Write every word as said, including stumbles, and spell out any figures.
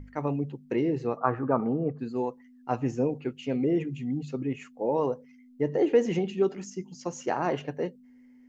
ficava muito preso a julgamentos ou a visão que eu tinha mesmo de mim sobre a escola, e até às vezes gente de outros ciclos sociais, que até